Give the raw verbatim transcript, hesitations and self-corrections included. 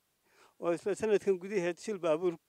oo isla sanadkan gudaheed shil baabuur